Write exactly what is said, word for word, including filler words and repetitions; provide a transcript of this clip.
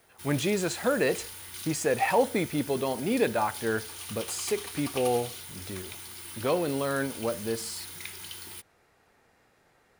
When Jesus heard it, he said, healthy people don't need a doctor, but sick people do. Go and learn what this